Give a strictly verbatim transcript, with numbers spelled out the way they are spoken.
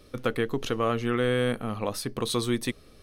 tak jako převážily hlasy prosazující